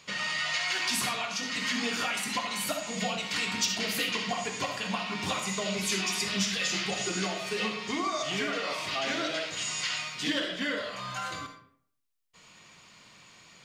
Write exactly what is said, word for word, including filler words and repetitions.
Qui sera là le jour des funérailles? C'est par les actes qu'on voit les vrais petits conseils. Donc m'avait pas faire mal, le bras c'est dans mes yeux. Tu sais où je crèche au bord de l'enfer. Yeah, yeah, yeah, yeah.